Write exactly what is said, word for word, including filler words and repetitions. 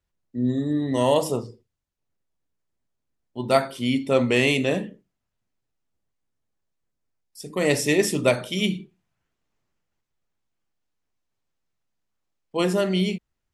Hum, nossa, o daqui também, né? Você conhece esse, o daqui? Pois, amigo.